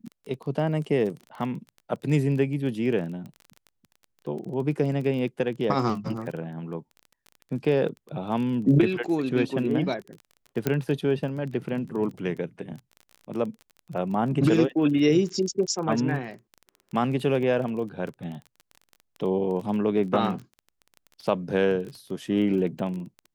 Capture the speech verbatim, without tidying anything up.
एक होता है ना कि हम अपनी ज़िंदगी जो जी रहे हैं ना, तो वो भी कहीं न कहीं एक तरह की हाँ, हाँ, एक्टिंग ही हाँ। कर रहे हैं हम लोग। क्योंकि हम डिफरेंट बिल्कुल, सिचुएशन बिल्कुल, यही में बात है। डिफरेंट सिचुएशन में डिफरेंट रोल प्ले करते हैं। मतलब अ, मान के चलो बिल्कुल, यही चीज़ तो समझना हम है। मान के चलो कि यार हम लोग घर पे हैं, तो हम लोग एकदम हाँ। सभ्य, सुशील, एकदम